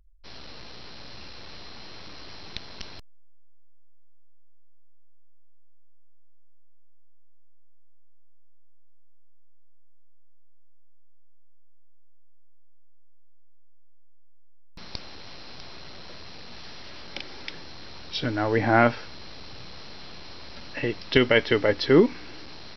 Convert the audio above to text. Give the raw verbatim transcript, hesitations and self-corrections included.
So now we have a two by two by two,